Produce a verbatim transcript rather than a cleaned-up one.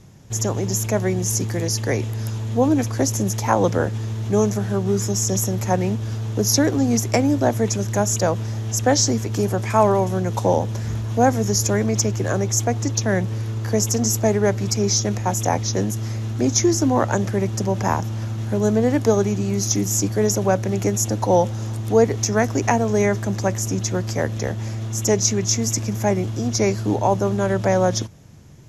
Accidentally discovering the secret is great. A woman of Kristen's caliber, known for her ruthlessness and cunning, would certainly use any leverage with gusto, especially if it gave her power over Nicole. However, the story may take an unexpected turn. Kristen, despite her reputation and past actions, may choose a more unpredictable path. Her limited ability to use Jude's secret as a weapon against Nicole would directly add a layer of complexity to her character. Instead, she would choose to confide in E J, who, although not her biological